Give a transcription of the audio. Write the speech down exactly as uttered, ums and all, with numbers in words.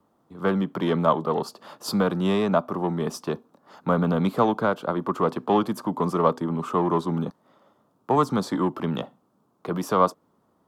Veľmi príjemná udalosť. Smer nie je na prvom mieste. Moje meno je Michal Lukáč a vy počúvate politickú konzervatívnu show Rozumne. Povedzme si úprimne, keby sa vás